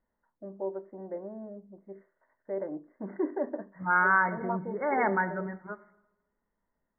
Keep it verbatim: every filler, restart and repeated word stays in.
um povo, assim, bem diferente. Ah, entendi. É, mais ou menos assim.